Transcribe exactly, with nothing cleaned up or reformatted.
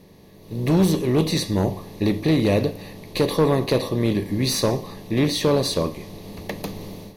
douze lotissement Les Pléiades, quatre-vingt-quatre mille huit cents L'Isle-sur-la-Sorgue